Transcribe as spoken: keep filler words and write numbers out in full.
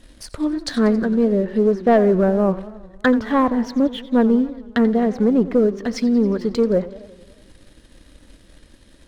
Once upon a time a miller who was very well off, and had as much money and as many goods as he knew what to do with.